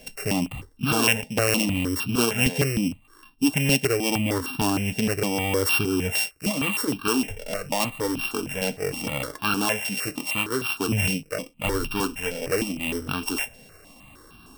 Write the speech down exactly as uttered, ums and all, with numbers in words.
clump. No, by any means, but you can, you can make it a little more fun, you can make it a little less serious. Yeah, that's pretty great. Uh, bonfires, for example, uh, on Madison Cricket Centers, where mm-hmm. that was George uh, Lady, I was just